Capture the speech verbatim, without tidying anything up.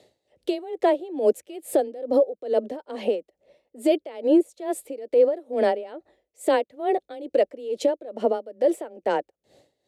केवळ काही मोजकेच संदर्भ उपलब्ध आहेत जे टॅनिन्सच्या स्थिरतेवर होणाऱ्या साठवण आणि प्रक्रियेच्या प्रभावाबद्दल सांगतात.